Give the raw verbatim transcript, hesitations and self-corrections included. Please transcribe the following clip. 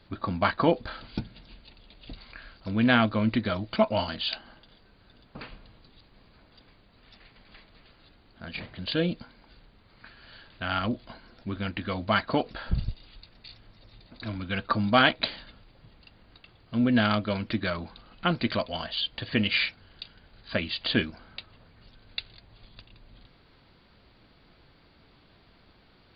We come back up and we're now going to go clockwise. As you can see. Now we're going to go back up and we're going to come back and we're now going to go anti-clockwise to finish phase two.